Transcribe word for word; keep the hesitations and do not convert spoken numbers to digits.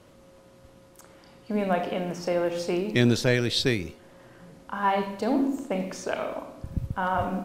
You mean like in the Salish Sea? In the Salish Sea. I don't think so. Um,